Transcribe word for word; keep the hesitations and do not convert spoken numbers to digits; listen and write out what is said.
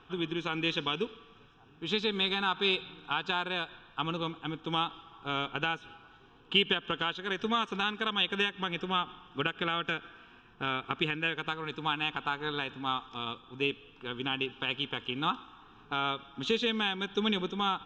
විදුලි සංදේශ බදු විශේෂයෙන් මේ ගැන අපේ ආචාර්ය අමනුගම ඇමතුමා අදහස් කීපයක් ප්‍රකාශ කරා. එතුමා සඳහන් කරා මම එක දෙයක් මම එතුමා ගොඩක් වෙලාවට අපි හැන්දෑවේ කතා කරන එතුමා නෑ කතා කරලා එතුමා උදේ විනාඩි පැය කීපයක් ඉන්නවා. විශේෂයෙන්ම ඇමතුමනි ඔබතුමා